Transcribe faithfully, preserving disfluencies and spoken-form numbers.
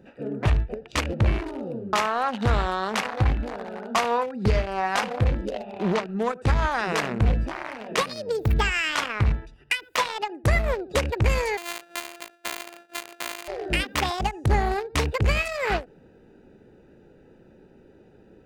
Uh-huh. Oh, yeah. One more time. Baby style. I said a boom, peek-a-boo. I said a boom, peek-a-boo.